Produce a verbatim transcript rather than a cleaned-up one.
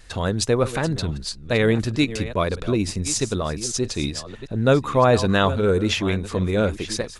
times there were phantoms. They are interdicted by the police in civilized cities, and no cries are now heard issuing from the earth except